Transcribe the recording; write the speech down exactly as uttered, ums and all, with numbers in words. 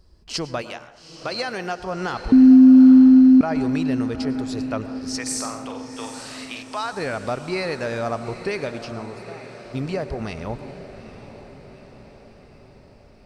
Baiano. Baiano è nato a Napoli nel febbraio millenovecentosessantotto. Il padre era barbiere ed aveva la bottega vicino allo stadio in via Epomeo.